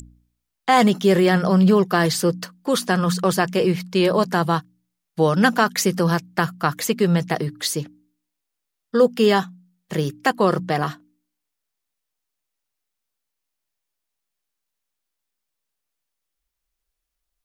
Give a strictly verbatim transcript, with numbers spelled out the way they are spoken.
Äänikirjan on julkaissut kustannusosakeyhtiö Otava vuonna kaksituhattakaksikymmentäyksi. Lukija Riitta Korpela.